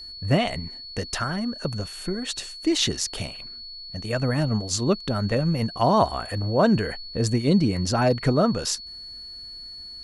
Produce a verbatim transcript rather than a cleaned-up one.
Then the time of the first fishes came, and the other animals looked on them in awe and wonder as the Indians eyed Columbus.